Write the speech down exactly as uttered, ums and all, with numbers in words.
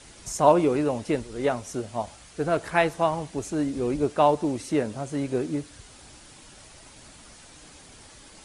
少有一种建筑的样式哈，所以它的开窗不是有一个高度线，它是一个一。